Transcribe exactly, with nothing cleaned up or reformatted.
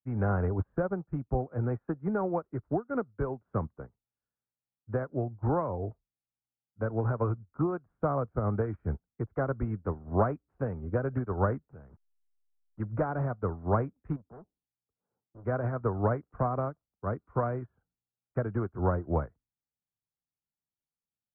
nine. It was seven people, and they said, you know what, if we're going to build something that will grow, that will have a good, solid foundation, it's got to be the right thing. You got to do the right thing. You've got to have the right people. You've got to have the right product, right price. Got to do it the right way.